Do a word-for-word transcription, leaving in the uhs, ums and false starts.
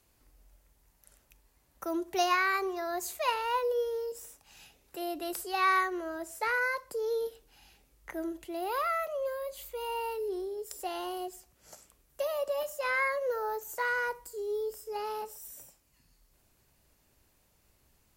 Cumpleaños feliz, te deseamos a ti. Cumpleaños felices, te deseamos a ti.